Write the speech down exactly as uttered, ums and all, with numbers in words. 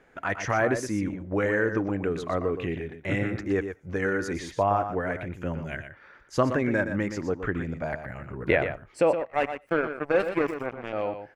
I try to see where the windows are located and if there is a spot where I can film there. Something that makes it look pretty in the background or whatever. Yeah. So, like, for, for those of you who don't know,